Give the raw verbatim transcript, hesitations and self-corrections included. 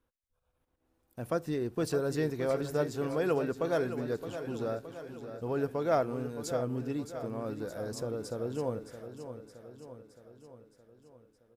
Infatti poi c'è della gente che va a visitare e dice ma io lo voglio pagare il biglietto, scusa, eh. lo voglio pagare, non c'è il mio diritto, no? eh, c'ha, c'ha ragione.